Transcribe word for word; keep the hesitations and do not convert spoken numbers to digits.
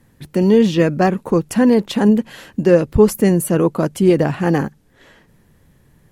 تنج برکو تن چند ده پوستن سروکاتی ده هنه.